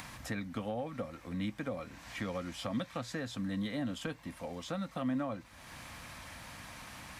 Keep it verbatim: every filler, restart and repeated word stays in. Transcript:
Til Gravdal og Nipedal kjører du samme trasé som linje sytten fra Åsane terminal